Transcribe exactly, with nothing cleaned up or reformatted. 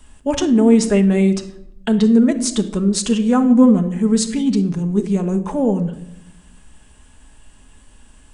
What a noise they made, and in the midst of them stood a young woman who was feeding them with yellow corn.